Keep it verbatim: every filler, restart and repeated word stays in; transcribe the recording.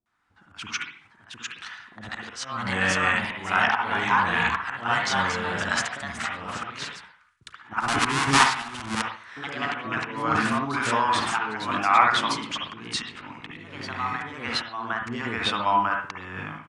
Som om at